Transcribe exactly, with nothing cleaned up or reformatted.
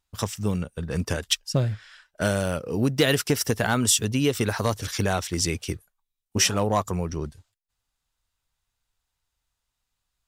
يخفضون الإنتاج. صحيح. أه ودي أعرف كيف تتعامل السعودية في لحظات الخلاف اللي زي كذا، وش الأوراق الموجودة؟